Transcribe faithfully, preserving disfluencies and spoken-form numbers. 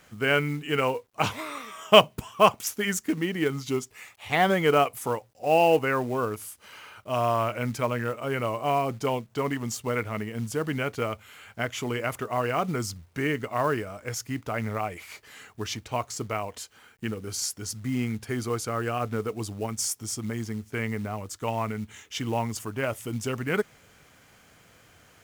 then, you know, pops these comedians just hamming it up for all they're worth. Uh, and telling her, you know, oh, don't don't even sweat it, honey. And Zerbinetta, actually, after Ariadne's big aria, Es gibt ein Reich, where she talks about, you know, this this being Theseus Ariadne that was once this amazing thing and now it's gone and she longs for death. And Zerbinetta